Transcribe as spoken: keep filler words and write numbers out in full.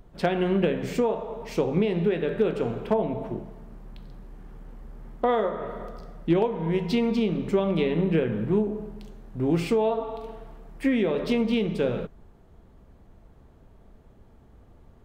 才能忍受所面对的各种痛苦。二，由于精进庄严忍辱，如说，具有精进者